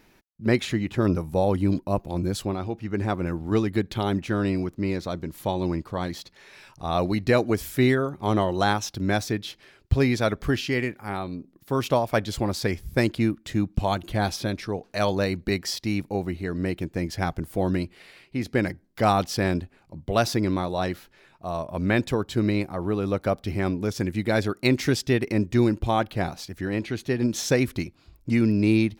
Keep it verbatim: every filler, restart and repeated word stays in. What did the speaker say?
Make sure you turn the volume up on this one. I hope you've been having a really good time journeying with me as I've been following Christ. Uh, we dealt with fear on our last message. Please, I'd appreciate it. Um, first off, I just want to say thank you to Podcast Central L A, Big Steve over here making things happen for me. He's been a godsend, a blessing in my life, uh, a mentor to me. I really look up to him. Listen, if you guys are interested in doing podcasts, if you're interested in safety, you need